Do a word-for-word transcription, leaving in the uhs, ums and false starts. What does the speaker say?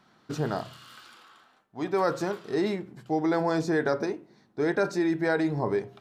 চলছে না, বুঝতে পারছেন? এই প্রবলেম হয়েছে এটাতেই, তো এটা রিপেয়ারিং হবে।